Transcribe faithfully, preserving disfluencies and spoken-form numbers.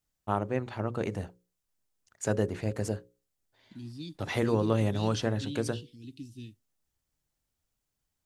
عربية متحركة، ايه ده؟ تصدق دي فيها كذا. بالظبط، طب حلو فهي دي والله، يعني هو العربية شارع عشان الحقيقية كذا. ماشية حواليك ازاي.